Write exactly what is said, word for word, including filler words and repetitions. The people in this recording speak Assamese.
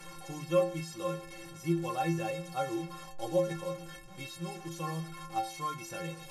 সূৰ্যৰ পিছ লয়, যি পলাই যায় আৰু অৱশেষত বিষ্ণুৰ ওচৰত আশ্ৰয় বিচাৰে।